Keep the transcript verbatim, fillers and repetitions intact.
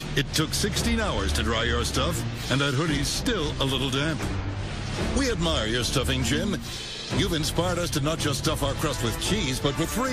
It took sixteen hours to dry your stuff, and that hoodie's still a little damp. We admire your stuffing, Jim. You've inspired us to not just stuff our crust with cheese, but with free